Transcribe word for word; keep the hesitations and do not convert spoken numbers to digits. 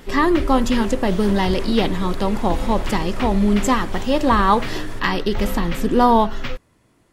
ข้างก่อนที่เราจะไปเบิ่งรายละเอียดเราต้องขอขอบใจข้อมูลจากประเทศลาวไอเอกสารสุดหล่อ